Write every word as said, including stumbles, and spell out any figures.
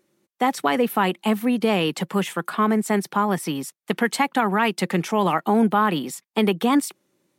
That's why they fight every day to push for common sense policies that protect our right to control our own bodies and against